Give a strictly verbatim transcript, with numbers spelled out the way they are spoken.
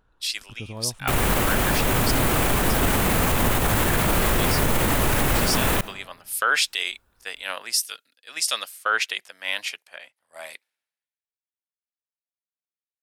She leaves out of the murder she was She said, I believe on the first date that, you know, at least the at least on the first date the man should pay. Right.